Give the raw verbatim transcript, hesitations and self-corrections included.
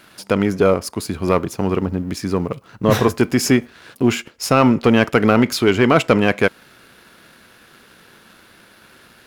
tam ísť a skúsiť ho zabiť. Samozrejme, hneď by si zomrel. No a proste ty si už sám to nejak tak namixuješ. Hej, máš tam nejaké